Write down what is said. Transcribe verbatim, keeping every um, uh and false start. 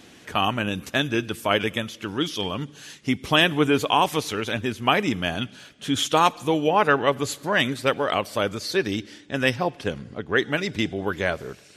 come and intended to fight against Jerusalem, he planned with his officers and his mighty men to stop the water of the springs that were outside the city, and they helped him. A great many people were gathered.